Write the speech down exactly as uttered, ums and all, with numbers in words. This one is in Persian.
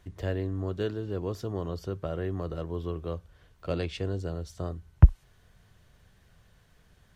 جدیدترین مدل لباس مناسب برای مادربزرگا، کالکشن زمستان